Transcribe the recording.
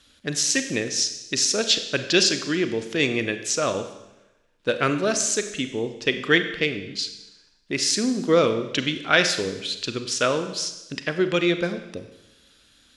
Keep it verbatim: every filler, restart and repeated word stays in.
And sickness is such a disagreeable thing in itself that unless sick people take great pains, they soon grow to be eyesores to themselves and everybody about them.